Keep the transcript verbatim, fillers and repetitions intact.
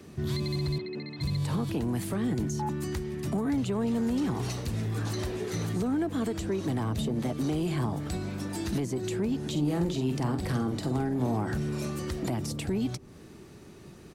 talking with friends, or enjoying a meal. Learn about a treatment option that may help. Visit treat g m g dot com to learn more. That's treat